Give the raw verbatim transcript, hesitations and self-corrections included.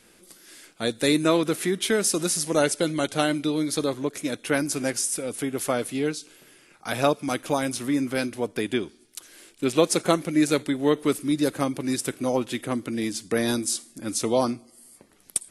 Right? They know the future, so this is what I spend my time doing, sort of looking at trends the next uh, three to five years. I help my clients reinvent what they do. There's lots of companies that we work with, media companies, technology companies, brands, and so on.